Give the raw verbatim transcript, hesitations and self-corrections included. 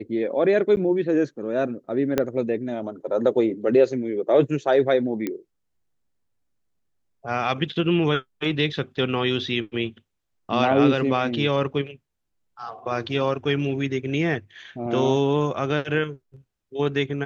ये और यार कोई मूवी सजेस्ट करो यार, अभी मेरा थोड़ा देखने का मन कर रहा था, कोई बढ़िया सी मूवी बताओ जो साई फाई मूवी हो। हाँ, अभी तो तुम वही देख सकते हो, नो यू सी मी। और नाउ यू अगर सी मी। बाकी और कोई हाँ, बाकी और कोई मूवी देखनी है हाँ। तो अगर वो देखना